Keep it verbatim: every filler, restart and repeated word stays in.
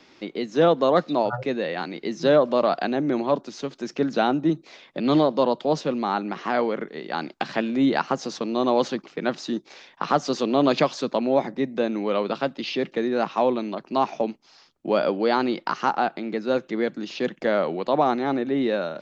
ازاي اقدر اقنعه بكده؟ يعني ازاي اقدر انمي مهارة السوفت سكيلز عندي، ان انا اقدر اتواصل مع المحاور، يعني اخليه احسس ان انا واثق في نفسي، احسس ان انا شخص طموح جدا، ولو دخلت الشركة دي هحاول ان اقنعهم و... ويعني احقق انجازات كبيرة للشركة، وطبعا يعني ليا